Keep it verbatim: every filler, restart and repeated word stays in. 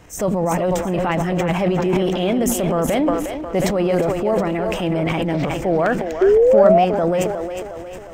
Silverado twenty-five hundred Heavy Duty and the Suburban. The Toyota four runner came in at number four. Ford made the list.